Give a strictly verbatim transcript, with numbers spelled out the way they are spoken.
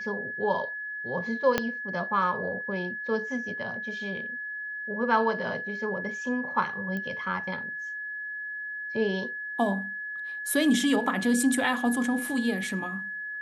就我我是做衣服的话，我会做自己的，就是我会把我的就是我的新款，我会给他这样子。所以哦，所以你是有把这个兴趣爱好做成副业是吗？